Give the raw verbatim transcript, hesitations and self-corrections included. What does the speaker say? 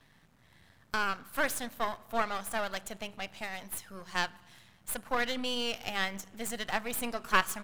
Um, first and fo- foremost, I would like to thank my parents who have supported me and visited every single classroom